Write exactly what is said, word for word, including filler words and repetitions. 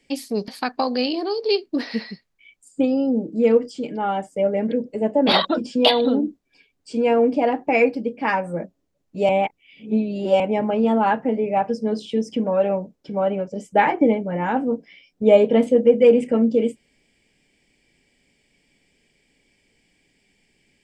Enfim, conversar com alguém era ali. Sim, e eu tinha. Nossa, eu lembro exatamente que tinha um, tinha um que era perto de casa. E é, minha mãe ia lá para ligar para os meus tios que moram, que moram em outra cidade, né? Moravam. E aí, para saber deles como que eles